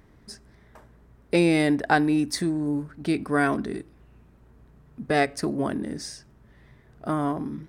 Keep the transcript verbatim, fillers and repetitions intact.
and I need to get grounded back to oneness. Um,